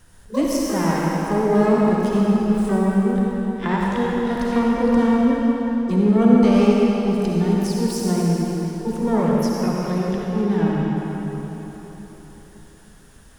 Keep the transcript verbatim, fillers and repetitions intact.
This time the world became reformed after it had crumbled down. In one day fifty knights were slain, with lords proclaimed renown.